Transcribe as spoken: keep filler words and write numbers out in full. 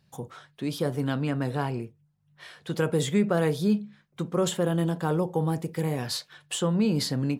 Του είχε αδυναμία μεγάλη. Του τραπεζιού οι παραγοί του πρόσφεραν ένα καλό κομμάτι κρέας, ψωμί ή σεμνή